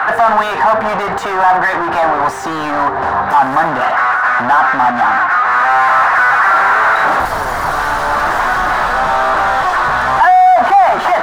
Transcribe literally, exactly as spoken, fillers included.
A fun week. Hope you did too. Have a great weekend. We will see you on Monday, not mañana.